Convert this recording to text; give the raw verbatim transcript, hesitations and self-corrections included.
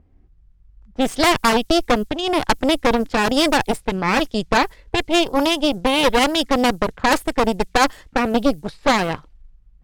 जिसलै I T company ने अपने कर्मचारियें दा इस्तेमाल कीता ते फ्ही उ'नें गी बेरैह्मी कन्नै बर्खास्त करी दित्ता तां मिगी गुस्सा आया।